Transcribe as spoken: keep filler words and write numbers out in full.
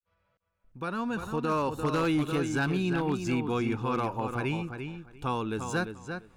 به نام خدا، خدایی که زمین و زیبایی ها را آفرید تا لذت